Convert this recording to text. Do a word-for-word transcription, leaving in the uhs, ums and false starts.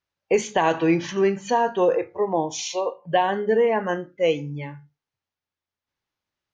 È stato influenzato e promosso da Andrea Mantegna.